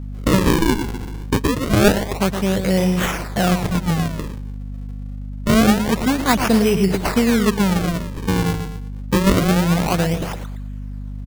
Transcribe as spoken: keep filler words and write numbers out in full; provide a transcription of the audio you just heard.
Culture is, um, it's not like somebody who's too